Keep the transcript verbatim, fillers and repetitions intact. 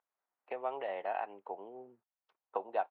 Cái vấn đề đó anh cũng cũng gặp